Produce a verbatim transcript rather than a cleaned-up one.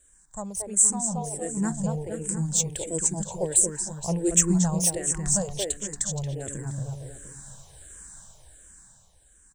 Promise me solemnly that nothing will influence you to alter the course on which we now stand pledged to one another.